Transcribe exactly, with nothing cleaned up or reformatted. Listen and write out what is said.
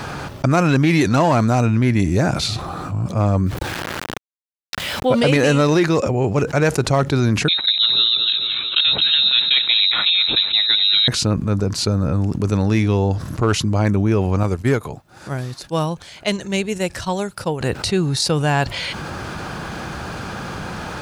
I'm not an immediate no. I'm not an immediate yes. Um, well, maybe. I mean, and the legal, what, I'd have to talk to the insurance. That's an, with an illegal person behind the wheel of another vehicle. Right. Well, and maybe they color code it too, so that